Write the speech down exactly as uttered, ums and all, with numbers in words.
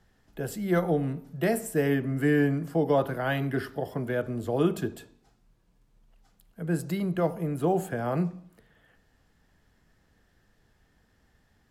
dass ihr um desselben Willen vor Gott rein gesprochen werden solltet. Aber es dient doch insofern,